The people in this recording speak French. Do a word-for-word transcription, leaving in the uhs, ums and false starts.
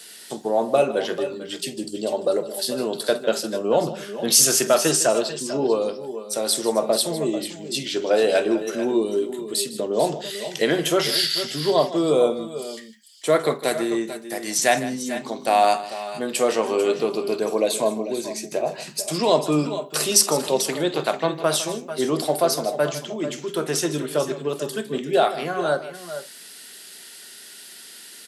pour le handball, bah, j'avais l'objectif de devenir handballeur professionnel, ou en tout cas de percer dans le hand. Même si ça s'est pas fait, ça reste toujours, euh, ça reste toujours ma passion, et je me dis que j'aimerais aller au plus haut euh, que possible dans le hand. Et même, tu vois, je, je suis toujours un peu, euh, tu vois, quand t'as des, t'as des amis, ou quand t'as, même, tu vois, genre, euh, dans, dans, dans des relations amoureuses, et cetera. C'est toujours un peu triste quand, entre guillemets, toi, t'as plein de passion, et l'autre en face en a pas du tout, et du coup, toi, t'essaies de lui faire découvrir tes trucs, mais lui a rien à...